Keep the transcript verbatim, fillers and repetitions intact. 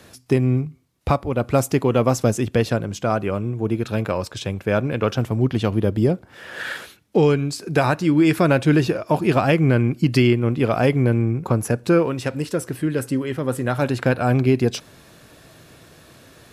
den Papp- oder Plastik- oder was weiß ich Bechern im Stadion, wo die Getränke ausgeschenkt werden. In Deutschland vermutlich auch wieder Bier. Und da hat die UEFA natürlich auch ihre eigenen Ideen und ihre eigenen Konzepte. Und ich habe nicht das Gefühl, dass die UEFA, was die Nachhaltigkeit angeht, jetzt